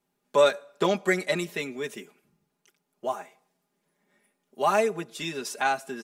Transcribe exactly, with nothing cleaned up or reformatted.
But don't bring anything with you. Why? Why would Jesus ask the